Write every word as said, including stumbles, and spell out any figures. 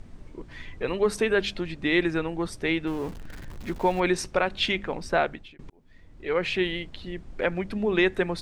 Eu não gostei da atitude deles, eu não gostei do de como eles praticam, sabe? Tipo, eu achei que é muito muleta emocional